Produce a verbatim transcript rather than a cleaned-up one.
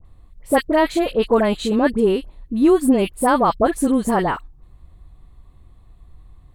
सतराशे एकोणऐंशी मध्ये यूजनेटचा वापर सुरू झाला.